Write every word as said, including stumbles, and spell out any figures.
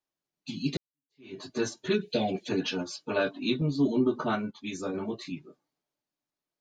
Die Identität des Piltdown-Fälschers bleibt ebenso unbekannt wie seine Motive.